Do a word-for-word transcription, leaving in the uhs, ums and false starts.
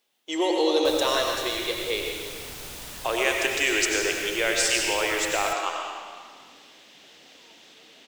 You won't owe them a dime until you get paid. All you have to do is go to E R C lawyers dot com.